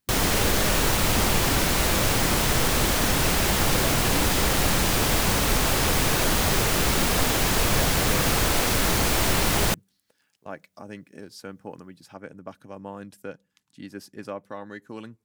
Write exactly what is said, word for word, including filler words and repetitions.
Like, I think it's so important that we just have it in the back of our mind that Jesus is our primary calling.